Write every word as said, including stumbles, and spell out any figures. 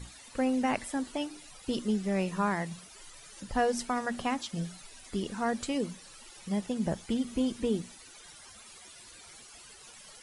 Bring back something? Beat me very hard. Suppose farmer catch me? Beat hard too. Nothing but beat, beat, beat.